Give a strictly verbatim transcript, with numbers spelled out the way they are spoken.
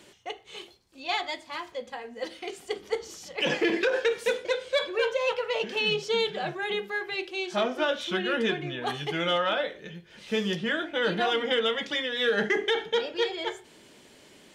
Yeah, that's half the time that I sit this sugar. We take a vacation. I'm ready for a vacation. How's that sugar hitting you? You doing all right? Can you hear? Here, you know, let me hear. Let me clean your ear. Maybe it is.